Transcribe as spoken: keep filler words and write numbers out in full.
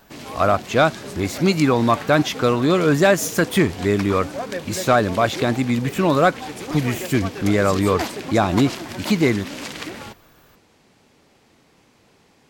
Arapça resmi dil olmaktan çıkarılıyor, özel statü veriliyor. İsrail'in başkenti bir bütün olarak Kudüs'ün hükmü yer alıyor. Yani iki devlet